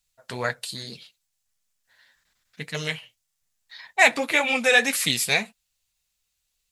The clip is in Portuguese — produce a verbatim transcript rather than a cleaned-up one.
Tô aqui. Fica meio... É, porque o mundo dele é difícil, né?